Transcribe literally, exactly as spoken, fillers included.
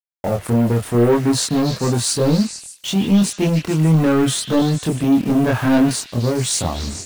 Often before listening for the saints, she instinctively knows them to be in the hands of her son.